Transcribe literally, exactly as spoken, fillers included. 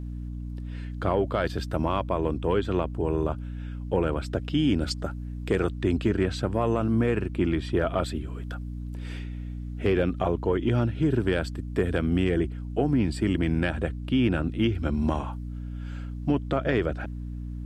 Kaukaisesta maapallon toisella puolella olevasta Kiinasta kerrottiin kirjassa vallan merkillisiä asioita. Heidän alkoi ihan hirveästi tehdä mieli omin silmin nähdä Kiinan ihmemaa, mutta eivät